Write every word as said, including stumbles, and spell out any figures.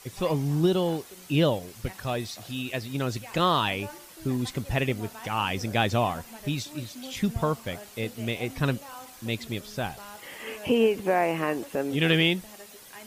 I feel a little ill because he, as you know, as a guy who's competitive with guys, and guys are, he's he's too perfect. It it kind of makes me upset. He is very handsome. You know what I mean?